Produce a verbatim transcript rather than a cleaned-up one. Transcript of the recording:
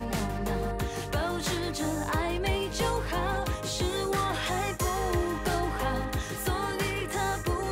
保持着暧昧就好，是我还不够好，所以他不